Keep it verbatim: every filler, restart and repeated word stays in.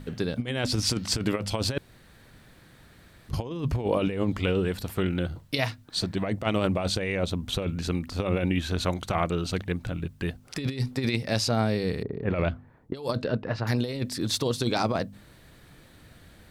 det der. Men altså, så, så det var trods alt prøvede på at lave en plade efterfølgende. Ja. Så det var ikke bare noget, han bare sagde, og så, så ligesom, så da en ny sæson startede, så glemte han lidt det. Det er det, det er det. Altså, øh, eller hvad? Jo, og, og altså, han lagde et, et stort stykke arbejde